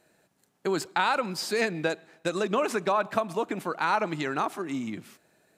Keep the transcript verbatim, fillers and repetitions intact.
It was Adam's sin that, that like, notice that God comes looking for Adam here, not for Eve.